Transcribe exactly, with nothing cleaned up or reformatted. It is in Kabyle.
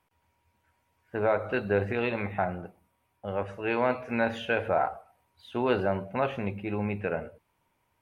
Tebɛed taddart Iɣil Mḥend ɣef tɣiwant n At Ccafaɛ s wazal n tnac n yikilumitren.